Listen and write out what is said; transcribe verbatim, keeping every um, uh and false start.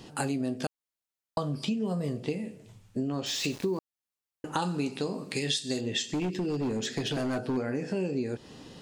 alimentar continuamente nos sitúa en un ámbito que es del Espíritu de Dios, que es la naturaleza de Dios,